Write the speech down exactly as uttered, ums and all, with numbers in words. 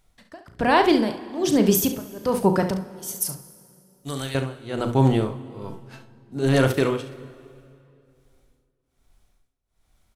Как правильно и нужно вести подготовку к этому месяцу? Ну, наверное, я напомню, наверное, в первую очередь.